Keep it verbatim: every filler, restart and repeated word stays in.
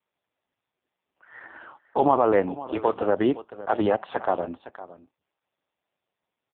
Home valent i bota de vi aviat s'acaben.